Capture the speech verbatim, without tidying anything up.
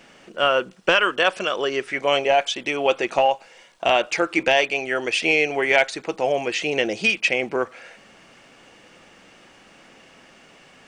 Uh, better definitely if you're going to actually do what they call uh, turkey bagging your machine, where you actually put the whole machine in a heat chamber.